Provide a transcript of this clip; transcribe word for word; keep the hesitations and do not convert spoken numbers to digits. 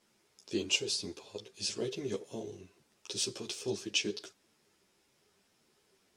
The interesting part is writing your own to support full-featured